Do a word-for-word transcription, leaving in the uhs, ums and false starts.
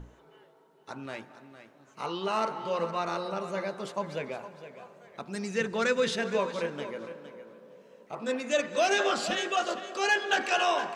আর নাই। আল্লাহর দরবার, আল্লাহর জায়গা তো সব জায়গা। আপনি নিজের ঘরে বসে দোয়া করেন না কেন? আপনি নিজের ঘরে বসে ইবাদত করেন না কেন?